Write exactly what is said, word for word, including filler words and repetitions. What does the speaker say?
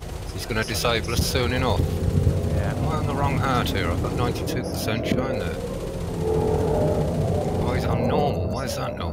He's going to disable us soon enough. Yeah. Am I on the wrong heart here? I've got ninety-two percent shine there. Why is it on normal? Why is that not?